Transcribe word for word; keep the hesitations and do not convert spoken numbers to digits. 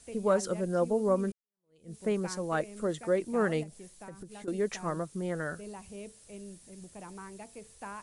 He was of a noble Roman family and famous alike for his great learning and peculiar charm of manner.